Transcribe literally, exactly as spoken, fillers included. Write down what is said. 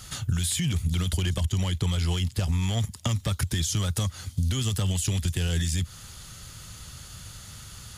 Le sud de notre département étant majoritairement impacté. Ce matin, deux interventions ont été réalisées.